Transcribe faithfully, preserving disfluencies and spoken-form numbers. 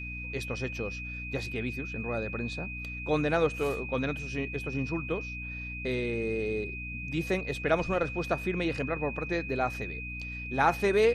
estos hechos Jasikevicius en rueda de prensa, condenado esto, condenando estos, estos insultos, eh, dicen: esperamos una respuesta firme y ejemplar por parte de la A C B. La A C B